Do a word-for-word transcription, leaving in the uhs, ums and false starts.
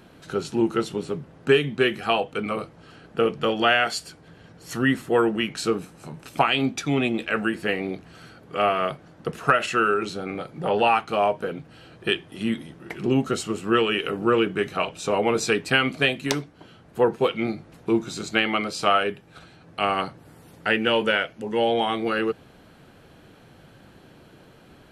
because Lucas was a big, big help in the, the, the last three, four weeks of fine-tuning everything, uh, the pressures and the lockup, and it. He Lucas was really a really big help. So I want to say, Tim, thank you for putting Lucas's name on the side. Uh, I know that will go a long way with